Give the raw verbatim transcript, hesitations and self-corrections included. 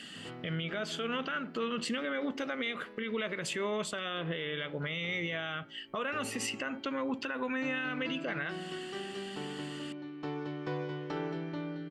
En mi caso no tanto, sino que me gusta también películas graciosas, eh, la comedia. Ahora no sé si tanto me gusta la comedia americana.